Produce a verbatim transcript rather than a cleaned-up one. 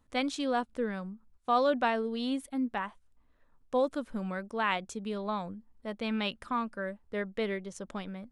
Then she left the room, followed by Louise and Beth, both of whom were glad to be alone, that they might conquer their bitter disappointment.